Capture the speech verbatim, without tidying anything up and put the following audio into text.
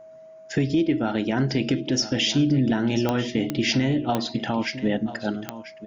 Für jede Variante gibt es verschieden lange Läufe, die schnell ausgetauscht werden können.